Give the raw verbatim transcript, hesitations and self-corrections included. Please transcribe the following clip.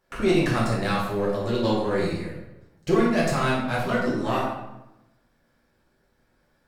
Creating content now for a little over a year. During that time, I've learned a lot.